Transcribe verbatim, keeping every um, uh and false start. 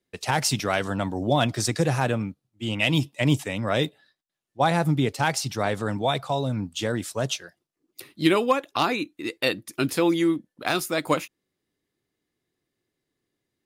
the taxi driver, number one, because they could have had him being any anything, right? Why have him be a taxi driver, and why call him Jerry Fletcher? You know what? I uh, until you asked that question,